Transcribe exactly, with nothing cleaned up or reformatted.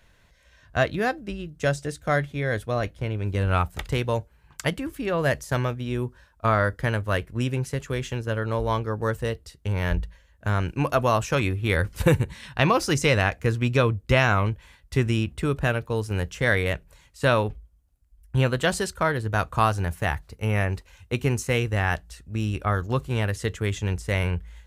Uh, you have the Justice card here as well. I can't even get it off the table. I do feel that some of you are kind of like leaving situations that are no longer worth it. And, um, well, I'll show you here. I mostly say that because we go down to the Two of Pentacles and the Chariot. So, you know, the Justice card is about cause and effect. And it can say that we are looking at a situation and saying,